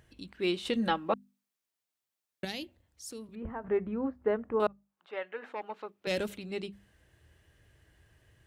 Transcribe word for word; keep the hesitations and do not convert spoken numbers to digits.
equation number, right? So we have reduced them to a general form of a pair of linear equations.